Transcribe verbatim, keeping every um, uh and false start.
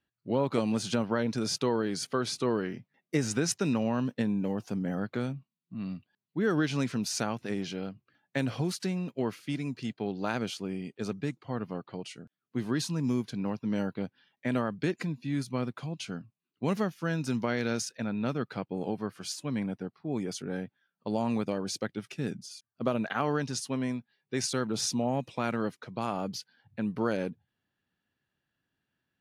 Welcome. Let's jump right into the stories. First story. Is this the norm in North America? Hmm. We are originally from South Asia, and hosting or feeding people lavishly is a big part of our culture. We've recently moved to North America and are a bit confused by the culture. One of our friends invited us and another couple over for swimming at their pool yesterday, along with our respective kids. About an hour into swimming, they served a small platter of kebabs and bread